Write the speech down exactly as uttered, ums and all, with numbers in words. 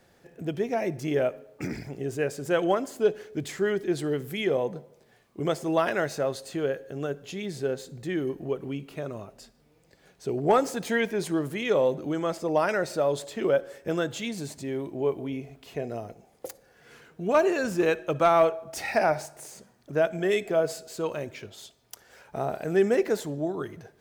The big idea is this, is that once the, the truth is revealed, we must align ourselves to it and let Jesus do what we cannot. So once the truth is revealed, we must align ourselves to it and let Jesus do what we cannot. What is it about tests that make us so anxious? Uh, and they make us worried.